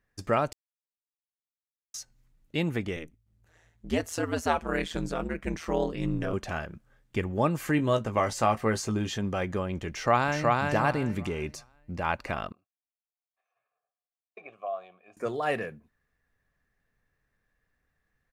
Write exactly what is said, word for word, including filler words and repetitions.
is brought to Invigate. Get service operations under control in no time. Get one free month of our software solution by going to try dot invigate dot com. Volume is delighted